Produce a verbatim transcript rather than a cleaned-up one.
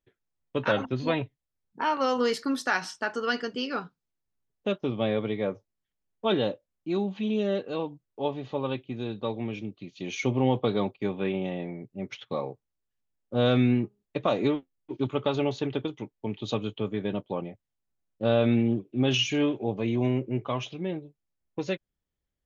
Boa tarde, tudo bem? Alô, Luís, como estás? Está tudo bem contigo? Está tudo bem, obrigado. Olha, eu vinha, eu ouvi falar aqui de, de algumas notícias sobre um apagão que houve em, em Portugal. Hum, epá, eu, eu por acaso não sei muita coisa, porque como tu sabes eu estou a viver na Polónia. Hum, mas uh, houve aí um, um caos tremendo. Consegue?